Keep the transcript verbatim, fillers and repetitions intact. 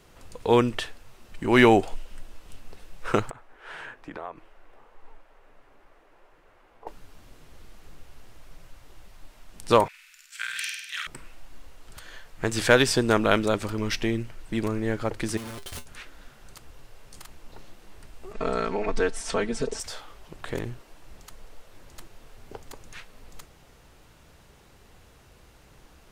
und Jojo. Die Namen. So. Wenn sie fertig sind, dann bleiben sie einfach immer stehen, wie man ja gerade gesehen hat. Äh, warum hat er jetzt zwei gesetzt? Okay.